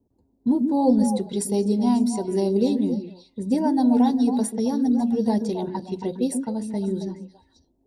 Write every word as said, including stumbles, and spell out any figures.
Мы полностью присоединяемся к заявлению, сделанному ранее постоянным наблюдателем от Европейского Союза.